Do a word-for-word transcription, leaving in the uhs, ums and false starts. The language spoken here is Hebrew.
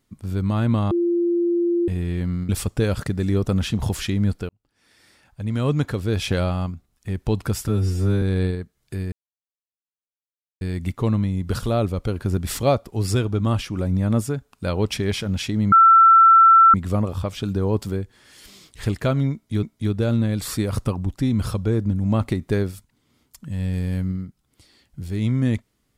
ומה הם ה... לפתח כדי להיות אנשים חופשיים יותר. אני מאוד מקווה שהפודקאסט הזה, גיקונומי בכלל, והפרק הזה בפרט, עוזר במשהו לעניין הזה, להראות שיש אנשים עם מגוון רחב של דעות, וחלקם יודע לנהל שיח תרבותי, מכבד, מנומק היטב, ואם